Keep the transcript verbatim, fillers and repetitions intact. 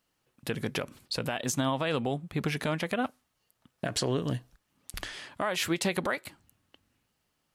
did a good job. So that is now available. People should go and check it out. Absolutely. All right, should we take a break?